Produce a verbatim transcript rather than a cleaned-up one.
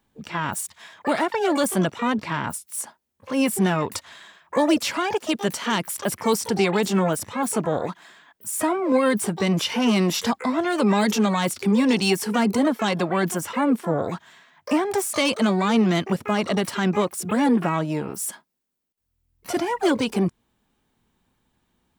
cast, wherever you listen to podcasts. Please note, while we try to keep the text as close to the original as possible, some words have been changed to honor the marginalized communities who've identified the words as harmful, and to stay in alignment with Bite at a Time Books' brand values. Today we'll be continuing